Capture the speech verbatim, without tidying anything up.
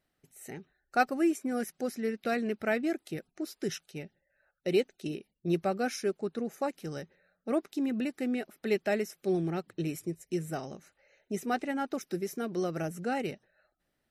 Как выяснилось после ритуальной проверки, пустышки. Редкие, не погасшие к утру факелы робкими бликами вплетались в полумрак лестниц и залов. Несмотря на то, что весна была в разгаре,